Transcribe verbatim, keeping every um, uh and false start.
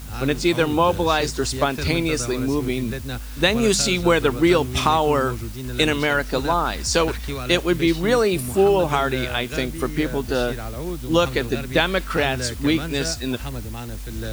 When it's either mobilized or spontaneously moving, then you see where the real power in America lies. So it would be really foolhardy, I think, for people to look at the Democrats' weakness in the